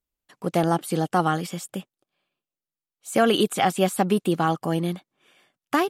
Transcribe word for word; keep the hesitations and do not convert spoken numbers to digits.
kuten lapsilla tavallisesti. Se oli itse asiassa vitivalkoinen, tai